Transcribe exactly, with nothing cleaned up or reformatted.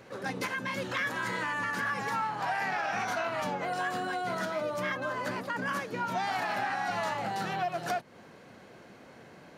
Interamericano de Desarrollo. El Banco Interamericano de Desarrollo.